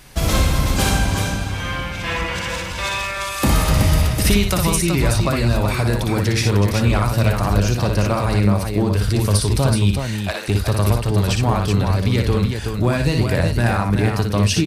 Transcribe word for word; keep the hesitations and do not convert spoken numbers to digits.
في تفاصيل أخبارنا، وحدة والجيش الوطني عثرت على جثة الراعي المفقود خليفة السلطاني الذي اختطفته مجموعة إرهابية، وذلك أثناء عمليات التنشيط